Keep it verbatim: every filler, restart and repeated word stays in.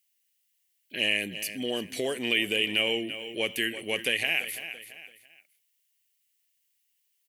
And more importantly, they know what they what they have.